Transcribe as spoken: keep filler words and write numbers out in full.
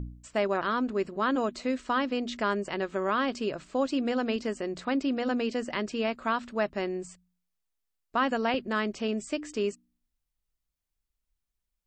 They were armed with one or two five-inch guns and a variety of forty millimeter and twenty millimeter anti-aircraft weapons. By the late nineteen sixties,